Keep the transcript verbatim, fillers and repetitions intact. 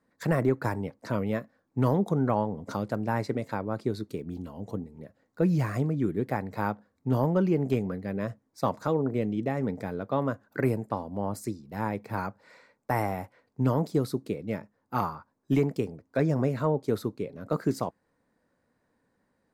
ขณะเดียวกันเนี่ยคราวนี้น้องคนรองของเขาจำได้ใช่ไหมครับว่าเคียวสุเกะมีน้องคนหนึ่งเนี่ยก็ย้ายมาอยู่ด้วยกันครับน้องก็เรียนเก่งเหมือนกันนะสอบเข้าโรงเรียนนี้ได้เหมือนกันแล้วก็มาเรียนต่อม.สี่ ได้ครับแต่น้องเคียวสุเกะเนี่ยอ่าเรียนเก่งก็ยังไม่เท่าเคียวสุเกะนะก็คือสอบ